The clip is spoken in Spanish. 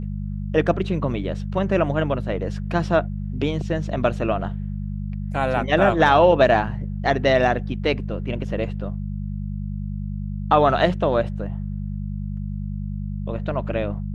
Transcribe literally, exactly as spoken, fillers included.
El Capricho en comillas. Puente de la Mujer en Buenos Aires. Casa Vincennes en Barcelona. Señala Calatrava. la obra del arquitecto. Tiene que ser esto. Ah, bueno, esto o este. Porque esto no creo.